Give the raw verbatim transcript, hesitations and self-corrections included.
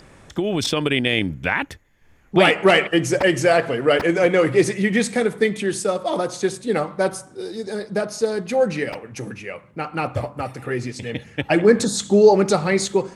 school with somebody named that? Wait. Right, right, Ex- exactly, right. And I know you just kind of think to yourself, "Oh, that's just you know, that's uh, that's uh, Giorgio, Giorgio, not not the not the craziest name." I went to school. I went to high school.